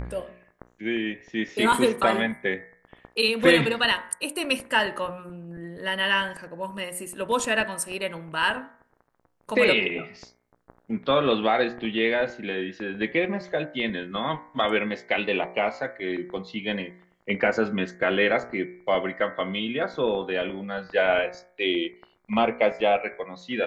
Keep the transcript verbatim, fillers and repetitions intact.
Sí, sí, sí, justamente. Eh, bueno, sí. Pero pará, este mezcal con la naranja, como vos me decís, ¿lo puedo llegar a conseguir en un bar? ¿Cómo lo Sí, pido? en todos los bares tú llegas y le dices, ¿de qué mezcal tienes, no? Va a haber mezcal de la casa que consiguen en, en casas mezcaleras que fabrican familias o de algunas ya, este, marcas ya reconocidas.